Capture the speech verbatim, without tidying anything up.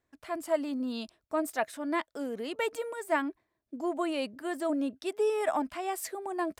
थानसालिनि कनस्ट्राक्शना ओरैबायदि मोजां, गुबैयै गोजौनि गिदिर अन्थाइआ सोमोनांथाव!